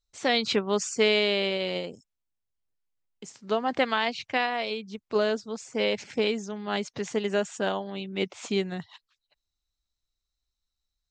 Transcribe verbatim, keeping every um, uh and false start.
Interessante, você estudou matemática e de plus você fez uma especialização em medicina.